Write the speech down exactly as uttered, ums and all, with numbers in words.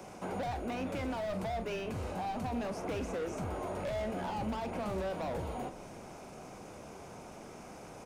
that maintain our body uh, homeostasis in a micron level.